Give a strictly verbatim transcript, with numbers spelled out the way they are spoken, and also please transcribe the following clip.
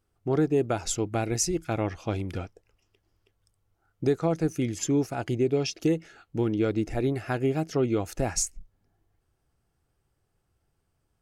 مورد بحث و بررسی قرار خواهیم داد. دکارت فیلسوف عقیده داشت که بنیادی ترین حقیقت را یافته است.